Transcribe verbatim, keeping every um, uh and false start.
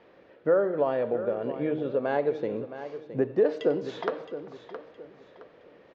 Very reliable gun. It uses a magazine. The distance